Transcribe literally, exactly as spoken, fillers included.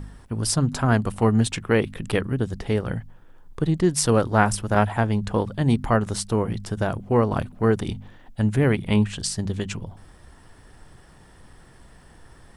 It was some time before Mister Grey could get rid of the tailor, but he did so at last without having told any part of the story to that warlike, worthy, and very anxious individual.